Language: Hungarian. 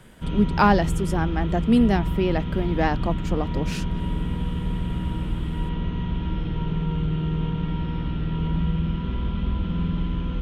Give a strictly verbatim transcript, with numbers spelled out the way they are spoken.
úgy alles zusammen, tehát mindenféle könyvvel kapcsolatos.